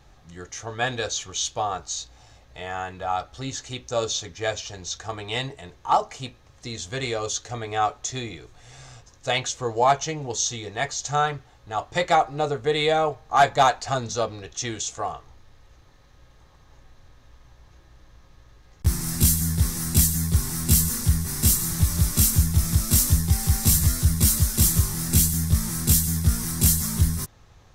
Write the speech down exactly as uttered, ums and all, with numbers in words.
your tremendous response. And uh, please keep those suggestions coming in, and I'll keep these videos coming out to you. Thanks for watching. We'll see you next time. Now pick out another video. I've got tons of them to choose from.